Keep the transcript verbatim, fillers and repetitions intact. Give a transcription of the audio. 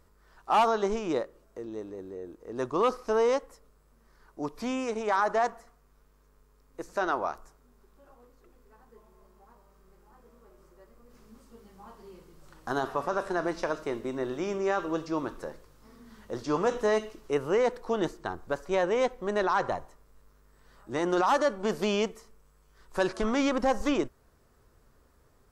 ار اللي هي الجروث ريت، وتي هي عدد السنوات. انا بفرق هنا بين شغلتين، بين اللينير والجيومتريك. الجيومتريك الريت كونستانت، بس هي ريت من العدد، لانه العدد بيزيد فالكميه بدها تزيد.